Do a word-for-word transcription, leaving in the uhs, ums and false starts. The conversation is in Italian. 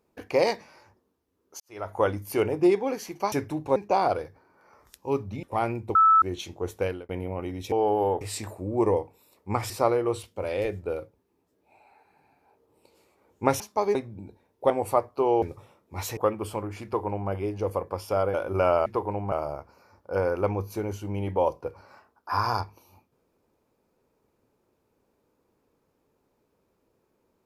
perché se la coalizione è debole si fa, se tu puoi diventare, oddio quanto dei cinque Stelle venivano lì dicendo oh, è sicuro, ma si sale lo spread, ma si spaventa quando ho fatto, ma se quando sono riuscito con un magheggio a far passare la, con una, eh, la mozione sui mini bot, ah